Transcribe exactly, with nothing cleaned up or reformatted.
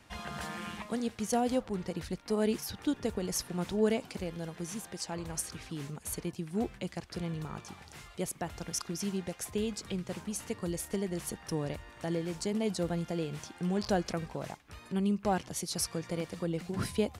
Ogni episodio punta i riflettori su tutte quelle sfumature che rendono così speciali i nostri film, serie tv e cartoni animati. Vi aspettano esclusivi backstage e interviste con le stelle del settore, dalle leggende ai giovani talenti e molto altro ancora. Non importa se ci ascolterete con le cuffie,